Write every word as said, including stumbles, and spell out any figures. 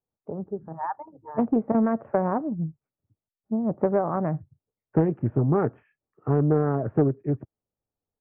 Thank you for having me. Thank you so much for having me. Yeah, it's a real honor. Thank you so much. I'm uh, so it's it's.